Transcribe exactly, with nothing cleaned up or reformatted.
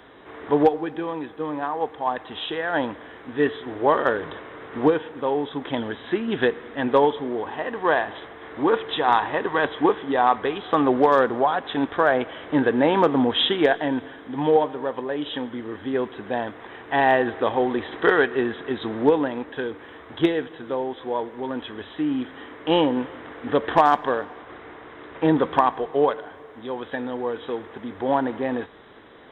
But what we're doing is doing our part to sharing this word with those who can receive it and those who will head rest with Jah, head rest with Yah, based on the word, watch and pray in the name of the Moshiach, and the more of the revelation will be revealed to them as the Holy Spirit is, is willing to give to those who are willing to receive in the proper in the proper order. You understand, in other words, so to be born again is